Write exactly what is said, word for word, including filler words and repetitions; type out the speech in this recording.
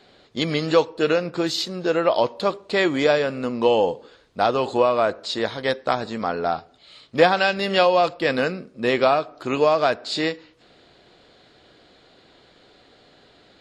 이 민족들은 그 신들을 어떻게 위하였는고 나도 그와 같이 하겠다 하지 말라. 내 하나님 여호와께는 내가 그와 같이